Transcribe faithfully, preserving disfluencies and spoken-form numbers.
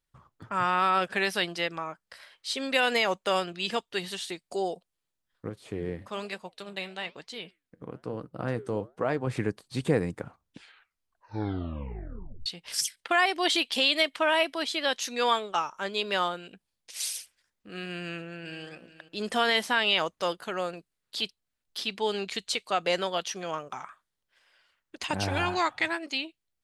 아, 그래서 이제 막 신변에 어떤 위협도 있을 수 있고 그렇지. 그런 게 걱정된다 이거지? 그리고 또 아예 또 프라이버시를 또 지켜야 되니까. 그치. 프라이버시, 개인의 프라이버시가 중요한가? 아니면, 음, 인터넷상의 어떤 그런 기, 기본 규칙과 매너가 중요한가? 다 중요한 것 아, 같긴 한데.